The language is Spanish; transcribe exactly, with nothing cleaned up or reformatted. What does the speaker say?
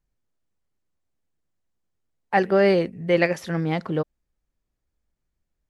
Algo de, de la gastronomía de Colombia.